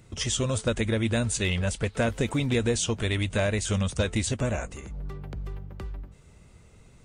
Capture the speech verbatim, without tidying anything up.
Ci sono state gravidanze inaspettate, quindi adesso per evitare sono stati separati.